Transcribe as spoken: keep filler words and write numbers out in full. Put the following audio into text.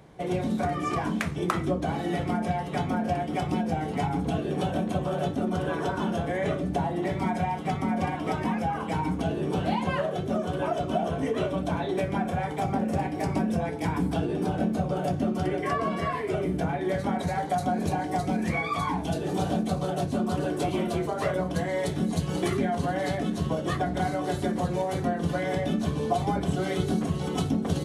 En Francia, y digo dale maraca, maraca, maraca. Dale maraca, maraca, maraca, maraca. Dale maraca, maraca, maraca. Dale maraca, maraca, maraca, maraca. Y digo dale maraca, maraca, maraca. Dale maraca, maraca, maraca. Dale maraca, maraca, maraca. Dale maraca, maraca, maraca. Y el chico que lo ve, dice a ver, pues está claro que se formó el bebé. Vamos al swing.